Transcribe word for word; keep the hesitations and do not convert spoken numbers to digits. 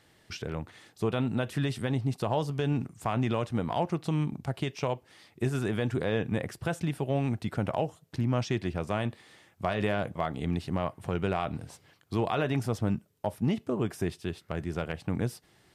So, dann natürlich, wenn ich nicht zu Hause bin, fahren die Leute mit dem Auto zum Paketshop. Ist es eventuell eine Expresslieferung, die könnte auch klimaschädlicher sein, weil der Wagen eben nicht immer voll beladen ist. So, allerdings, was man oft nicht berücksichtigt bei dieser Rechnung ist,